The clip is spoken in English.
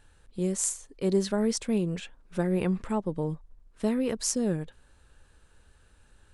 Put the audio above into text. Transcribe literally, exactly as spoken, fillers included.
Yes, it is very strange, very improbable, very absurd.